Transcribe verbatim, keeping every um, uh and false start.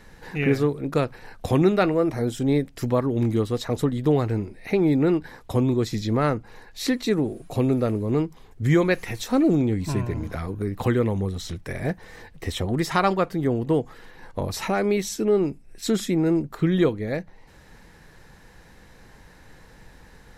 예. 그래서 그러니까 걷는다는 건 단순히 두 발을 옮겨서 장소를 이동하는 행위는 걷는 것이지만 실제로 걷는다는 거는 위험에 대처하는 능력이 있어야 됩니다. 음. 걸려 넘어졌을 때 대처. 우리 사람 같은 경우도 어, 사람이 쓰는 쓸 수 있는 근력에